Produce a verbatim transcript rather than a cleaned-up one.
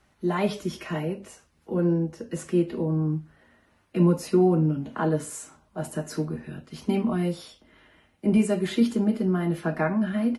Leichtigkeit und es geht um Emotionen und alles, was dazugehört. Ich nehme euch in dieser Geschichte mit in meine Vergangenheit.